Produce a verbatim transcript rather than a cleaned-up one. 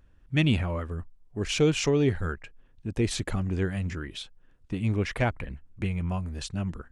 Many, however, were so sorely hurt that they succumbed to their injuries, the English captain being among this number.